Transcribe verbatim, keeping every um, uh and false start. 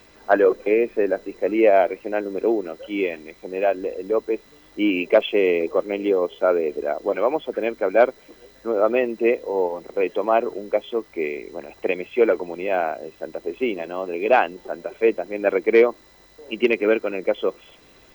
a lo que es la Fiscalía Regional número uno, aquí en General López y calle Cornelio Saavedra. Bueno, vamos a tener que hablar nuevamente o retomar un caso que, bueno, estremeció la comunidad santafesina, ¿no? Del Gran Santa Fe, también de Recreo, y tiene que ver con el caso